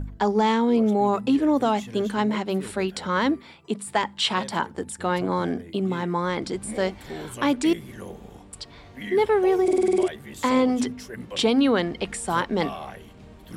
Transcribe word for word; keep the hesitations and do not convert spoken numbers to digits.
allowing more, even although I think I'm having free time, it's that chatter that's going on in my mind. It's the idea, never really, and genuine excitement